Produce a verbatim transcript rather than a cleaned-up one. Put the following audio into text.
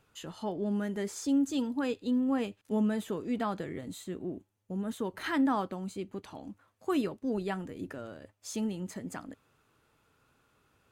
时候，我们的心境会因为我们所遇到的人事物，我们所看到的东西不同，会有不一样的一个心灵成长的。